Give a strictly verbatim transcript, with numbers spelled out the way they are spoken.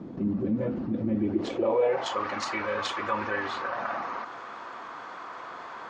in doing that, maybe a bit slower, so we can see the speedometer is uh,